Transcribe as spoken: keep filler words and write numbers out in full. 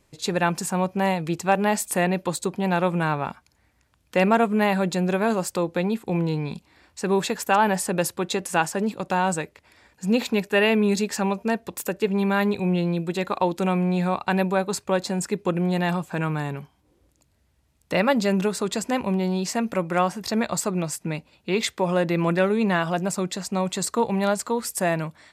či v rámci samotné výtvarné scény postupně narovnává. Téma rovného genderového zastoupení v umění sebou však stále nese bezpočet zásadních otázek, z nichž některé míří k samotné podstatě vnímání umění buď jako autonomního, anebo jako společensky podmíněného fenoménu. Téma genderu v současném umění jsem probral se třemi osobnostmi, jejichž pohledy modelují náhled na současnou českou uměleckou scénu